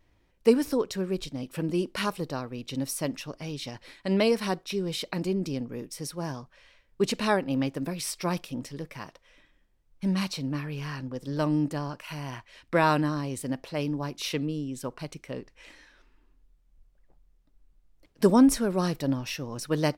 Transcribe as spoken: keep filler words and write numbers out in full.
They were thought to originate from the Pavlodar region of Central Asia and may have had Jewish and Indian roots as well, which apparently made them very striking to look at. Imagine Marianne with long dark hair, brown eyes and a plain white chemise or petticoat. The ones who arrived on our shores were led